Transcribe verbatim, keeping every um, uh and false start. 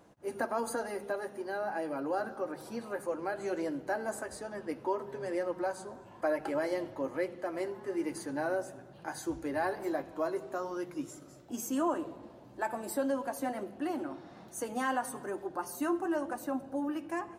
Esta pausa debe estar destinada a evaluar, corregir, reformar y orientar las acciones de corto y mediano plazo para que vayan correctamente direccionadas a superar el actual estado de crisis. Y si hoy la Comisión de Educación en pleno señala su preocupación por la educación pública,